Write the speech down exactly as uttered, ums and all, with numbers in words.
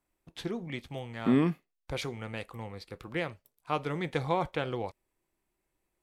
otroligt många mm. personer med ekonomiska problem. Hade de inte hört den låten